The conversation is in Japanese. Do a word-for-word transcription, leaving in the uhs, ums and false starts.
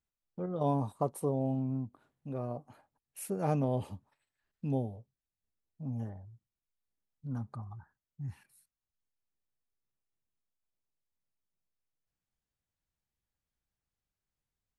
それの発音が、す、あの、もう、ね、なんか、ね、